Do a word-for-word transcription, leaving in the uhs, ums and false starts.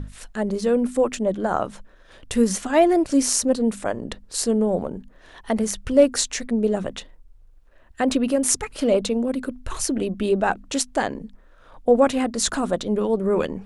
and his own fortunate love, to his violently smitten friend, Sir Norman, and his plague-stricken beloved. And he began speculating what he could possibly be about just then, or what he had discovered in the old ruin.